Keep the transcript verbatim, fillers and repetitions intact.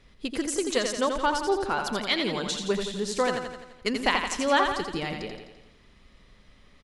He could suggest no possible cause why anyone should wish to destroy them. In fact, he laughed at the idea.